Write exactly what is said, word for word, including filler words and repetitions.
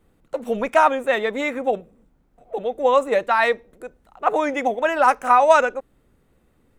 แต่ผมไม่กล้าปฏิเสธไงพี่คือผมผมก็กลัวเขาเสียใจถ้าพูดจริงๆผมก็ไม่ได้รักเขาอะแต่